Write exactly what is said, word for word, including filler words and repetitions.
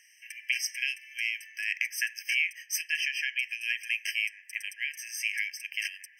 Best part with the extended view, so that should show me the live link in, in Unreal to see how it's looking on.